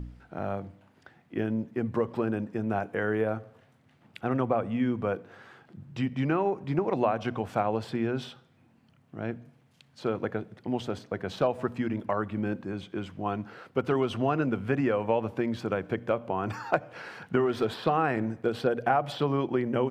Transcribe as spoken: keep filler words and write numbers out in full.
uh, in in Brooklyn and in that area. I don't know about you, but do, do you know do you know what a logical fallacy is? Right? It's a, like a almost a, like a self-refuting argument is is one. But there was one in the video of all the things that I picked up on. There was a sign that said "Absolutely no